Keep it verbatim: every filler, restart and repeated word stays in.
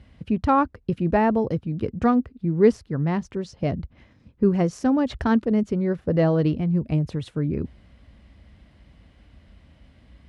If you talk, if you babble, if you get drunk, you risk your master's head, who has so much confidence in your fidelity and who answers for you.